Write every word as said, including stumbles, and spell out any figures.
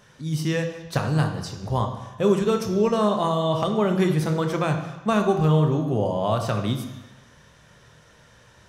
一些展览的情况。哎，我觉得除了呃韩国人可以去参观之外，外国朋友如果想理解。